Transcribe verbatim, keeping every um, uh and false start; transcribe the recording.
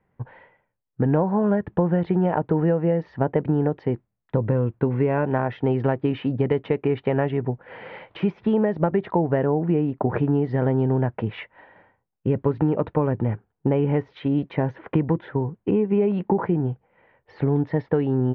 Mnoho let po Veřině a Tuviově svatební noci, to byl Tuvia, náš nejzlatější dědeček ještě naživu, čistíme s babičkou Verou v její kuchyni zeleninu na kyš. Je pozdní odpoledne, nejhezčí čas v kibucu i v její kuchyni. Slunce stojí nízko.